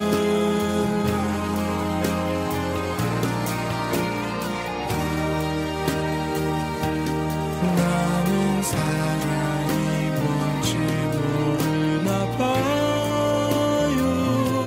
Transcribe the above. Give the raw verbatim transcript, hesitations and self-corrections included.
사랑이 뭔지 모르나 봐요.